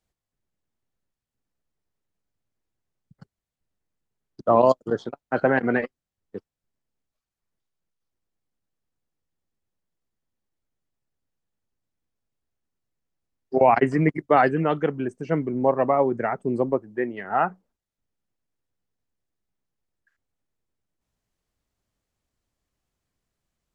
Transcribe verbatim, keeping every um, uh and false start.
اه مش لا تمام انا. وعايزين نجيب بقى، عايزين نأجر بلاي ستيشن بالمره بقى ودراعات ونظبط الدنيا، ها.